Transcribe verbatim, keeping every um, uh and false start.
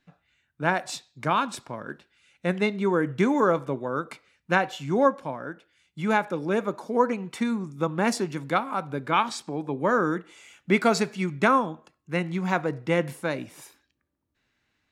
That's God's part. And then you are a doer of the work. That's your part. You have to live according to the message of God, the gospel, the word, because if you don't, then you have a dead faith.